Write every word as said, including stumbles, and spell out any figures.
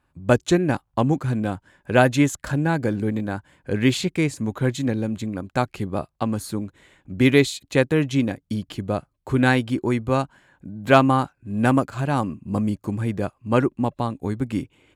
ꯕꯆꯆꯟꯅ ꯑꯃꯨꯛ ꯍꯟꯅ ꯔꯥꯖꯦꯁ ꯈꯟꯅꯥꯒ ꯂꯣꯏꯅꯅ ꯍ꯭ꯔꯤꯁꯤꯀꯦꯁ ꯃꯨꯈꯔꯖꯤꯅ ꯂꯝꯖꯤꯡ ꯂꯝꯇꯥꯛꯈꯤꯕ ꯑꯃꯁꯨꯡ ꯕꯤꯔꯦꯁ ꯆꯇꯔꯖꯤꯅ ꯏꯈꯤꯕ ꯈꯨꯟꯅꯥꯏꯒꯤ ꯑꯣꯏꯕ ꯗ꯭ꯔꯥꯃꯥ ꯅꯃꯛ ꯍꯔꯥꯝ ꯃꯃꯤ ꯀꯨꯝꯍꯩꯗ ꯃꯔꯨꯞ ꯃꯄꯥꯡ ꯑꯣꯏꯕꯒꯤ